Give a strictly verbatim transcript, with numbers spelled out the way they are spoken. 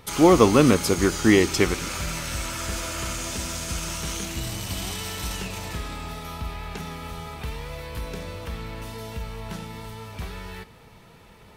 Explore the limits of your creativity.